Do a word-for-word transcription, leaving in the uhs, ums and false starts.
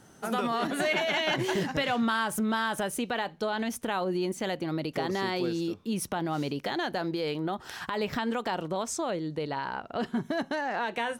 Vamos, eh, pero más, más, así para toda nuestra audiencia latinoamericana y hispanoamericana también, ¿no? Alejandro Cardoso, el de la... Acá